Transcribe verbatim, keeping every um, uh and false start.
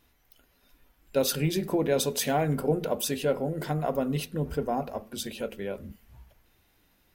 Das Risiko der sozialen Grundabsicherung kann aber nicht nur privat abgesichert werden.